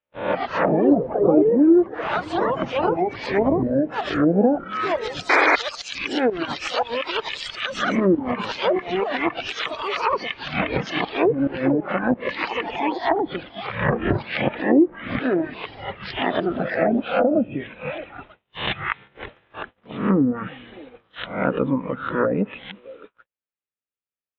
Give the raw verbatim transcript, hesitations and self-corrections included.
That doesn't look right.